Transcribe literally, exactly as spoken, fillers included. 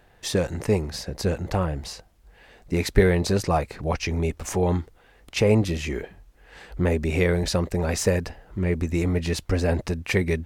certain things at certain times. The experiences, like watching me perform, changes you. Maybe hearing something I said, maybe the images presented triggered